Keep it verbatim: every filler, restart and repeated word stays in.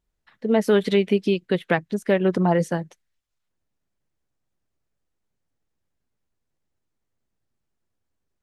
तो मैं सोच रही थी कि कुछ प्रैक्टिस कर लूँ तुम्हारे साथ।